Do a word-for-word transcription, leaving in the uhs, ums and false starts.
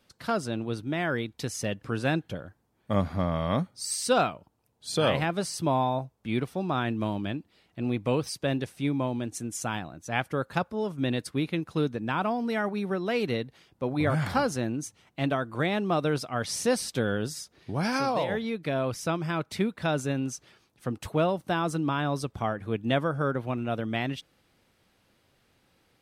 cousin was married to said presenter. Uh-huh. So, so, I have a small, beautiful mind moment, and we both spend a few moments in silence. After a couple of minutes, we conclude that not only are we related, but we wow. are cousins, and our grandmothers are sisters. Wow. So there you go. Somehow two cousins from twelve thousand miles apart who had never heard of one another managed